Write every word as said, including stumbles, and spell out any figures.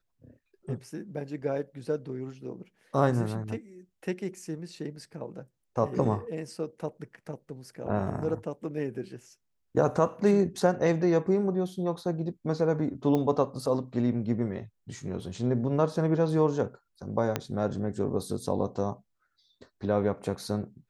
Hepsi bence gayet güzel, doyurucu da olur. Bizim Aynen şimdi aynen. tek, tek eksiğimiz şeyimiz kaldı. Ee, Tatlı mı? En son tatlı tatlımız kaldı. Bunlara Ha. tatlı ne yedireceğiz? Ya Şimdi tatlıyı sen evde yapayım mı diyorsun yoksa gidip mesela bir tulumba tatlısı alıp geleyim gibi mi düşünüyorsun? Şimdi bunlar seni biraz yoracak. Sen bayağı işte mercimek çorbası, salata, pilav yapacaksın.